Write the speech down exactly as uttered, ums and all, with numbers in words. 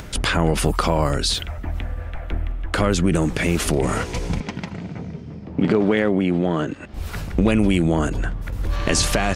Powerful cars. Cars we don't pay for. We go where we want, when we want, as fast